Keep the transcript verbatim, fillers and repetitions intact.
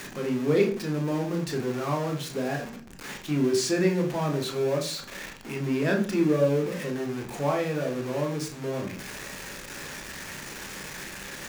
But he waked in a moment to the knowledge that he was sitting upon his horse in the empty road and in the quiet of an August morning.